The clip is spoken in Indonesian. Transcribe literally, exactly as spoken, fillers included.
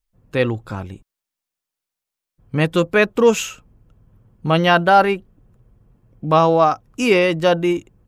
telu kali. Metu Petrus menyadari bahwa ia jadi